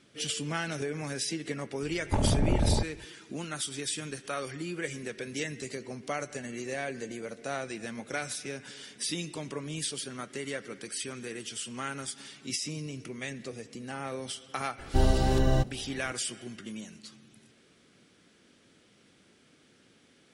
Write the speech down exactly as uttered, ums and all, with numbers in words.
Derechos humanos debemos decir que no podría concebirse una asociación de estados libres, independientes, que comparten el ideal de libertad y democracia, sin compromisos en materia de protección de derechos humanos y sin instrumentos destinados a vigilar su cumplimiento.